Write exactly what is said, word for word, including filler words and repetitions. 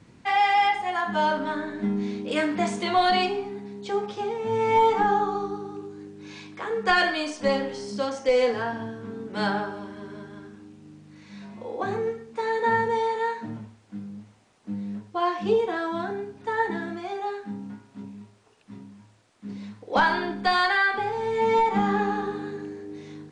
la palma y antes de morir yo quiero cantar mis versos del alma. Guantanamera, Guajira, Guantanamera, Guantanamera.